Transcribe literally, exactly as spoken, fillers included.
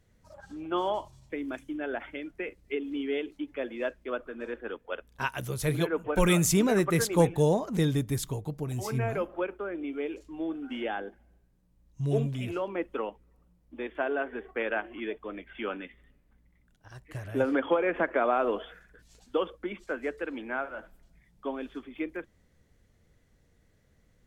No se imagina la gente el nivel y calidad que va a tener ese aeropuerto. Ah, don Sergio, por encima de Texcoco, nivel, del de Texcoco, por encima. Un aeropuerto de nivel mundial. mundial. Un kilómetro de salas de espera y de conexiones. Ah, caray. Los mejores acabados. Dos pistas ya terminadas, con el suficiente